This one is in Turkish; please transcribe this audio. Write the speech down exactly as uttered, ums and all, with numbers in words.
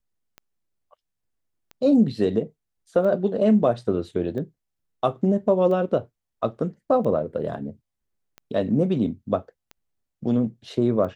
En güzeli, sana bunu en başta da söyledim. Aklın hep havalarda. Aklın hep havalarda yani. Yani ne bileyim bak, bunun şeyi var.